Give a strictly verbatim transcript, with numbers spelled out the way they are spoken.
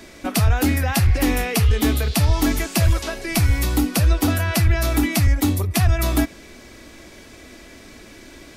Para olvidarte y tener el perfume que te gusta a ti, tengo para irme a dormir, porque duermo me...